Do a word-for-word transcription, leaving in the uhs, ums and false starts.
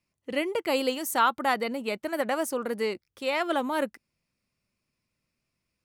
ரெண்டு கையிலயும் சாப்பிடாதேன்னு எத்தன தடவ சொல்றது, கேவலமா இருக்கு.